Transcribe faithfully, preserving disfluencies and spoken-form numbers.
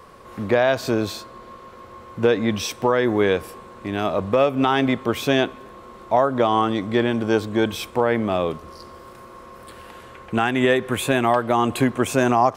gases that you'd spray with. You know, above ninety percent argon, you get into this good spray mode. ninety-eight percent argon, two percent oxygen.